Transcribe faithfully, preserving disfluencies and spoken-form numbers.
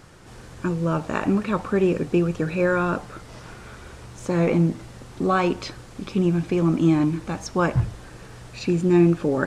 I love that. And look how pretty it would be with your hair up. So in light, you can't even feel them in. That's what she's known for.